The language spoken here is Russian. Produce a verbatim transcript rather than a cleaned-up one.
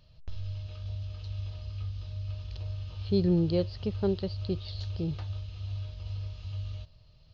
фильм детский фантастический